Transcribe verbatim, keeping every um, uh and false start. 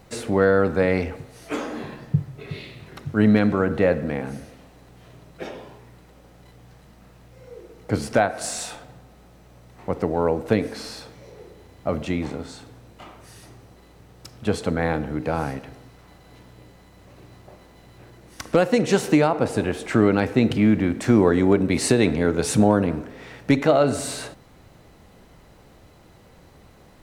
where they remember a dead man. Because that's what the world thinks of Jesus. Just a man who died. But I think just the opposite is true, and I think you do too, or you wouldn't be sitting here this morning. Because